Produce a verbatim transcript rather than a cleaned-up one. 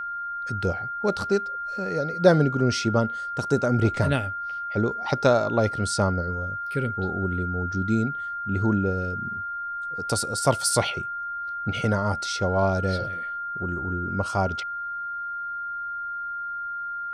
الدوحة، هو تخطيط يعني دائما يقولون الشيبان تخطيط أمريكان. نعم. حلو. حتى الله يكرم السامع و... واللي موجودين اللي هو الصرف الصحي، انحناءات الشوارع. صحيح. والمخارج